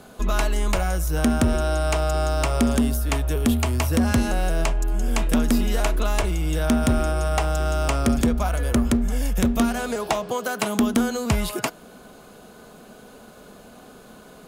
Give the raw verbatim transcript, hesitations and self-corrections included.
Baile em brasa, e se Deus quiser, até o dia clareia. Repara, menor, repara, meu copão tá transbordando uísque.